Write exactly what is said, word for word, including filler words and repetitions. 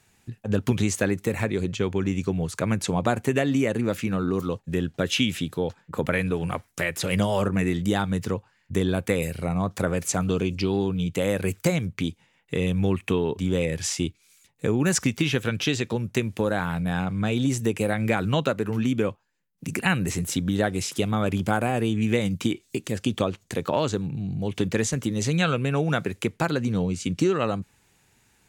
dal punto di vista letterario che geopolitico Mosca, ma insomma parte da lì, arriva fino all'orlo del Pacifico, coprendo un pezzo enorme del diametro della Terra, no? Attraversando regioni, terre, tempi eh, molto diversi. Una scrittrice francese contemporanea, Maëlys de Kerangal, nota per un libro di grande sensibilità che si chiamava Riparare i viventi e che ha scritto altre cose molto interessanti, ne segnalo almeno una perché parla di noi, si intitola